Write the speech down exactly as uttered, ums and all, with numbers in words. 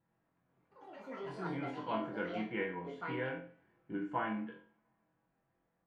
So this is used to configure G P I Os. Here you will find